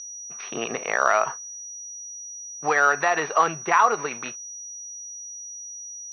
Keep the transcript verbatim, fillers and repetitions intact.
teen era, where that is undoubtedly be